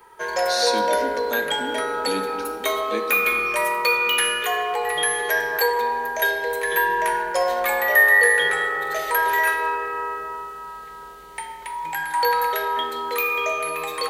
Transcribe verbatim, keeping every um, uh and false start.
Ce groupe inclut les tous les tambours.